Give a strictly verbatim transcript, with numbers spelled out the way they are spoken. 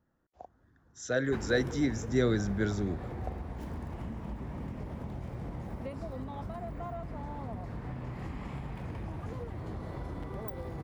салют зайди в сделай сберзвук